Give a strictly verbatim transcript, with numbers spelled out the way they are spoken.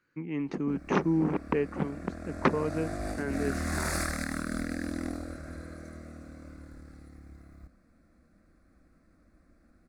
into two bedrooms, a closet, and this.